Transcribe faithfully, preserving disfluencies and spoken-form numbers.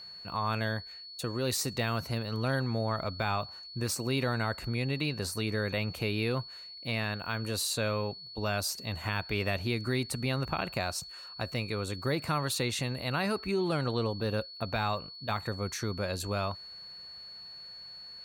an honor to really sit down with him and learn more about this leader in our community, this leader at N K U. And I'm just so blessed and happy that he agreed to be on the podcast. I think it was a great conversation, and I hope you learned a little bit about Doctor Wotruba as well.